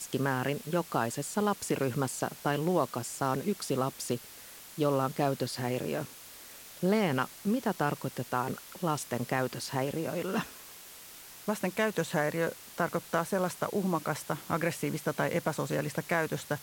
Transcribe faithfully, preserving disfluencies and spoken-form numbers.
Keskimäärin jokaisessa lapsiryhmässä tai luokassa on yksi lapsi, jolla on käytöshäiriö. Leena, mitä tarkoitetaan lasten käytöshäiriöillä? Lasten käytöshäiriö tarkoittaa sellaista uhmakasta, aggressiivista tai epäsosiaalista käytöstä,